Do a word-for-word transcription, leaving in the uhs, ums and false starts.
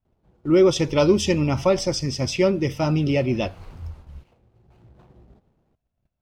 luego se traduce en una falsa sensación de familiaridad.